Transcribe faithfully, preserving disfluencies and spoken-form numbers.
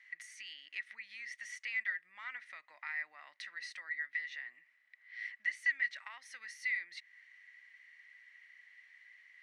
C. If we use the standard monofocal I O L to restore your vision. This image also assumes